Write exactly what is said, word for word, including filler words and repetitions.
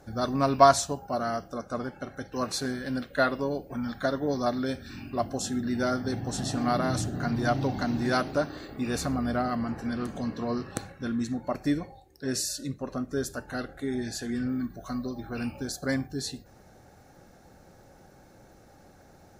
dar un albazo para tratar de perpetuarse en el cargo, en el cargo o darle la posibilidad de posicionar a su candidato o candidata y de esa manera mantener el control del mismo partido. Es importante destacar que se vienen empujando diferentes frentes y